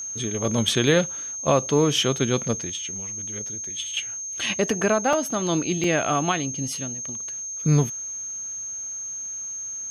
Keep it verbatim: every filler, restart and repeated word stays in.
или в одном селе, а то счет идет на тысячи, может быть, две-три тысячи. Это города в основном или маленькие населенные пункты? Ну,